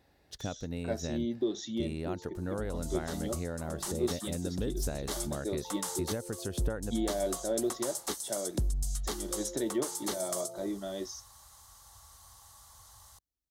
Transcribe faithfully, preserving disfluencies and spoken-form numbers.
companies and the entrepreneurial environment here in our state and the mid-sized market. These efforts are starting to... Y a alta velocidad, pues chao, el señor se estrelló y la vaca de una vez